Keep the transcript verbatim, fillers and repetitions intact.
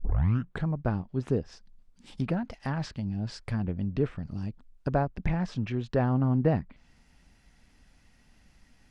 come about was this. He got to asking us, kind of indifferent-like, about the passengers down on deck.